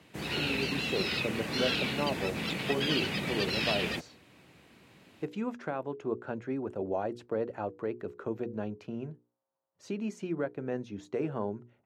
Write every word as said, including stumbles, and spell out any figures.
Community search from the threat of novel or new coronavirus. If you have traveled to a country with a widespread outbreak of COVID nineteen, C D C recommends you stay home